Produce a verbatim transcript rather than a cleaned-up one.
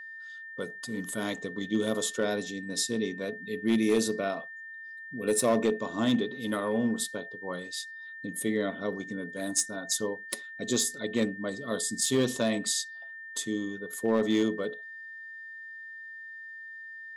but in fact that we do have a strategy in the city that it really is about, well, let's all get behind it in our own respective ways and figure out how we can advance that. So I just, again, my our sincere thanks to the four of you, but